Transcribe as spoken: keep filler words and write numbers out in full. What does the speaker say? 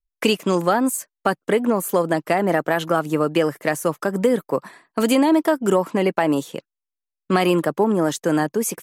— крикнул Ванс, подпрыгнул, словно камера прожгла в его белых кроссовках дырку. В динамиках грохнули помехи. Маринка помнила, что на тусик в